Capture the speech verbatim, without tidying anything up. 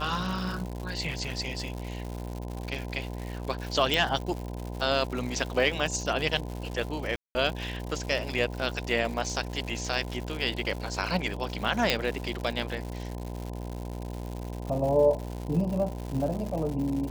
Ah, I see I see I see I see. Oke oke. Wah, soalnya aku, eee, belum bisa kebayang, Mas, soalnya kan kerjaku W F H, terus kayak ngelihat, eee, kerja Mas Sakti di site gitu, ya jadi kayak penasaran gitu, wah gimana ya berarti kehidupannya berarti? Kalau ini sih Mas, sebenarnya kalau di